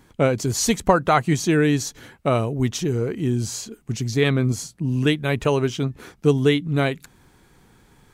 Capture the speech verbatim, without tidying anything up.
Uh, it's a six-part docuseries uh, which uh, is which examines late-night television, the late-night